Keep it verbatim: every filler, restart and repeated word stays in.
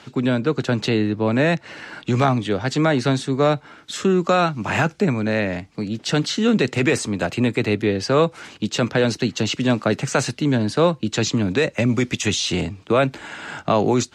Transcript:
구 년도 그 전체 일본의 유망주. 하지만 이 선수가 술과 마약 때문에 이천칠 년도에 데뷔했습니다. 뒤늦게 데뷔해서 이천팔 년부터 이천십이 년까지 텍사스 뛰면서 이천십 년도에 엠브이피 출신. 또한